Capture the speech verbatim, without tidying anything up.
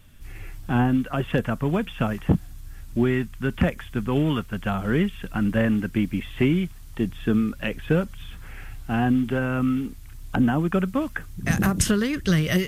And I set up a website with the text of all of the diaries, and then the B B C did some excerpts, and um, and now we've got a book. Uh, absolutely. Uh,